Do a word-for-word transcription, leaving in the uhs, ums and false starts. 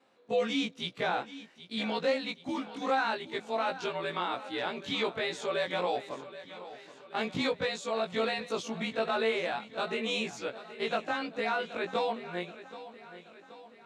politica, i modelli culturali che foraggiano le mafie. Anch'io penso a Lea Garofalo, anch'io penso alla violenza subita da Lea, da Denise e da tante altre donne